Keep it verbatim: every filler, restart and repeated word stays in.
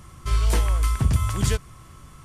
We just